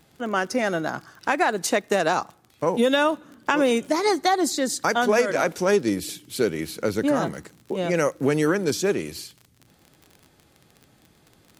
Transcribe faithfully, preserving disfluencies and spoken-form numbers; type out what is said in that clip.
In Montana now. I got to check that out. Oh. You know? I well, mean, that is that is just I played I played these cities as a yeah. comic. Yeah. You know, when you're in the cities,